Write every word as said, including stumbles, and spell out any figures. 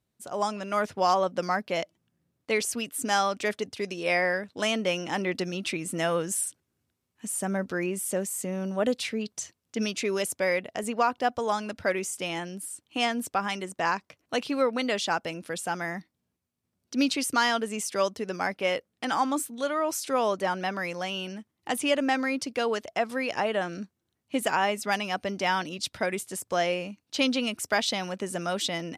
along the north wall of the market. Their sweet smell drifted through the air, landing under Dimitri's nose. A summer breeze so soon, what a treat, Dimitri whispered as he walked up along the produce stands, hands behind his back, like he were window shopping for summer. Dimitri smiled as he strolled through the market, an almost literal stroll down memory lane, as he had a memory to go with every item, his eyes running up and down each produce display, changing expression with his emotion